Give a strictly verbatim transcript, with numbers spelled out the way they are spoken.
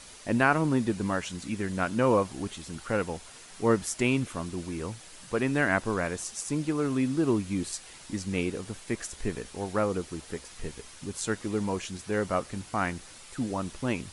And not only did the Martians either not know of, which is incredible, or abstain from the wheel, but in their apparatus singularly little use is made of the fixed pivot, or relatively fixed pivot, with circular motions thereabout confined to one plane.